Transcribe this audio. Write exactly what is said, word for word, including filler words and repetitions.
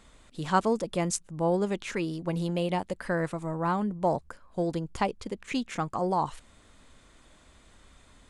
He huddled against the bole of a tree when he made out the curve of a round bulk holding tight to the tree trunk aloft.